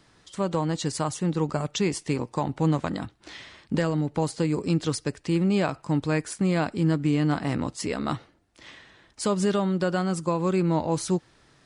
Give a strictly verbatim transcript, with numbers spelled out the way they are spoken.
doneće sasvim drugačiji stil komponovanja. Dela mu postaju introspektivnija, kompleksnija i nabijena emocijama. S obzirom da danas govorimo o su